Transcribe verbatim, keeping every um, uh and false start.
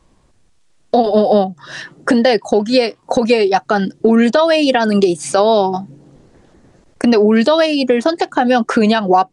어어어. 근데 거기에 거기에 약간 올 더 웨이라는 게 있어. 근데 올 더 웨이를 선택하면 그냥 와